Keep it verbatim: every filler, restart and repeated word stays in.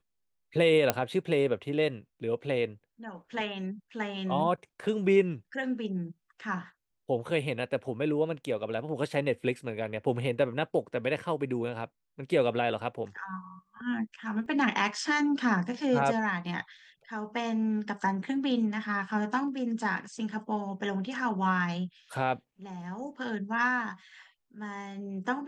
เพลเหรอครับชื่อเพลแบบที่เล่นหรือว่าเพลน no plane อ๋อ plane เครื่องบินเครื่องบินค่ะผมเคยเห็นนะแต่ผมไม่รู้ว่ามันเกี่ยวกับอะไรเพราะผมก็ใช้ Netflix เหมือนกันเนี่ยผมเห็นแต่แบบหน้าปกแต่ไม่ได้เข้าไปดูนะครับมันเกี่ยวกับอะไรเหรอครับผมอ๋อค่ะมันเป็นหนังแอคชั่นค่ะก็คือเจอราร์ครับดเนี่ยเขาเป็นกัปตันเครื่องบินนะคะเขาจะต้องบินจากสิงคโปร์ไปลงที่ฮาวายครับแล้วเผอิญว่ามันต้อง